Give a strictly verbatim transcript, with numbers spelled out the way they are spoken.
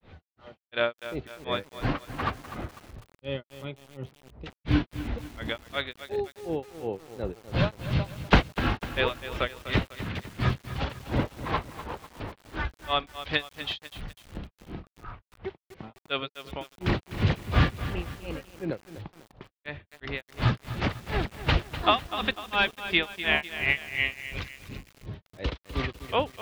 There, Mike first. I got, I got, I got. Oh, oh, another. Hey, look, hey, look, hey, look. I'm, I'm pinch, pinch, pinch, pinch. Double, double, small. Okay, we're here. Oh, up in five, heal. Oh, oh.